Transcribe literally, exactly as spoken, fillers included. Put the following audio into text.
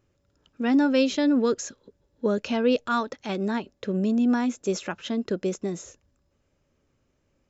renovation works were carried out at night to minimise disruption to business